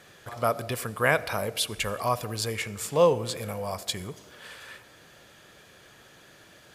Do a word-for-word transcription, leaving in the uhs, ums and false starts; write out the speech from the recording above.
about the different grant types, which are authorization flows in OAuth two.